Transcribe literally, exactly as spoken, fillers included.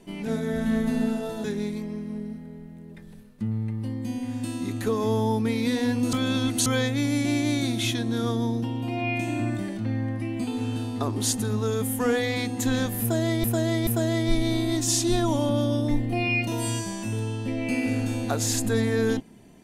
You call me inspirational. I'm still afraid to face you all. I stay at